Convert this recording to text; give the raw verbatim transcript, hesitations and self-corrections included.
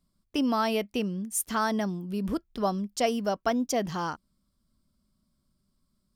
ತಿಮಾಯತಿಂ ಸ್ಥಾನಂ ವಿಭುತ್ವಂ ಚೈವ ಪಂಚಧಾ।